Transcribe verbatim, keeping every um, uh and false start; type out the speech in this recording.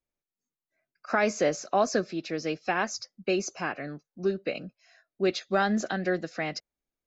Crisis also features a fast bass pattern looping, which runs under the frantic.